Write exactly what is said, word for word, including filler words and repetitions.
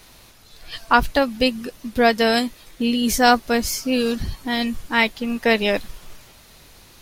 After "Big Brother", Lisa pursued an acting career.